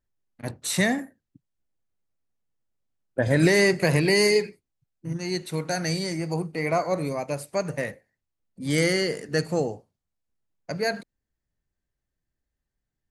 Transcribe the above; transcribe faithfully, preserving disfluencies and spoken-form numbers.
अच्छा। पहले पहले ये छोटा नहीं है, ये बहुत टेढ़ा और विवादास्पद है। ये देखो, अब यार